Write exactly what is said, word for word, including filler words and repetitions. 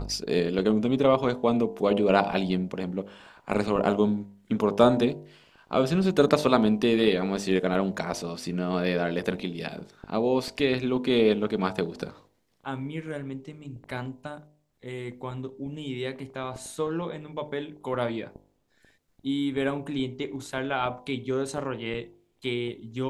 Eh, lo que me gusta de mi trabajo es cuando puedo ayudar a alguien, por ejemplo, a resolver algo im- importante. A veces no se trata solamente de, vamos a decir, ganar un caso, sino de darles tranquilidad. ¿A vos qué es lo que, lo que más te gusta? A mí realmente me encanta eh, cuando una idea que estaba solo en un papel cobra vida y ver a un cliente usar la app que yo desarrollé, que yo